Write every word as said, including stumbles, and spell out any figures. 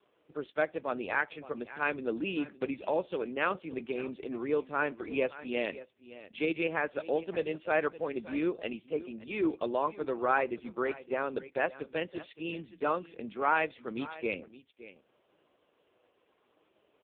perspective on the action from his time in the league, but he's also announcing the games in real time for E S P N. J J has the ultimate insider point of view, and he's taking you along for the ride as he breaks down the best defensive schemes, dunks, and drives from each game.